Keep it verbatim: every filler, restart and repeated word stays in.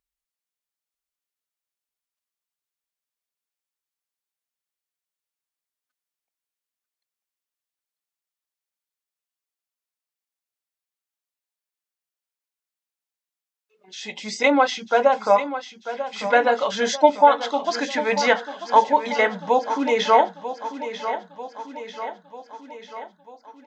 Je, tu sais, moi, je suis pas d'accord. Tu sais, moi, je suis pas d'accord. Je suis pas d'accord. Je, je comprends, je comprends ce que tu veux dire. En gros, il aime beaucoup les gens, beaucoup les gens, beaucoup les gens, beaucoup les gens, beaucoup les gens.